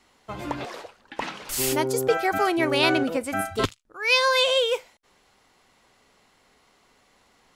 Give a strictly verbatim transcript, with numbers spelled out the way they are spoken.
Now just be careful when you're landing because it's... Really?